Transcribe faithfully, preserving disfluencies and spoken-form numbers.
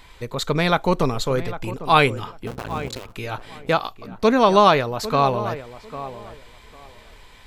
koska meillä kotona soitettiin aina jotain musiikkia, ja todella laajalla skaalalla.